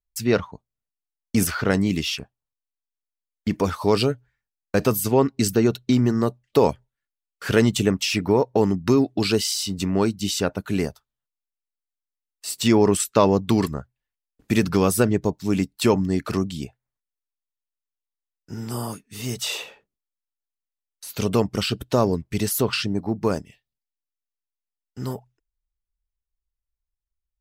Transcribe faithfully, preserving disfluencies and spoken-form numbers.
сверху, из хранилища. И, похоже, этот звон издает именно то. Хранителем чего он был уже седьмой десяток лет. Стиору стало дурно. Перед глазами поплыли темные круги. «Но ведь...» С трудом прошептал он пересохшими губами. «Ну...